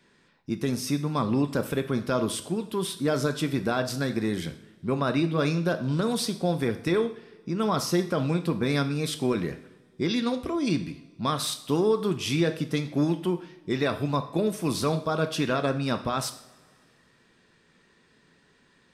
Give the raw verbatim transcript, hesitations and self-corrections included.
E tem sido uma luta frequentar os cultos e as atividades na igreja. Meu marido ainda não se converteu e não aceita muito bem a minha escolha. Ele não proíbe, mas todo dia que tem culto, ele arruma confusão para tirar a minha paz.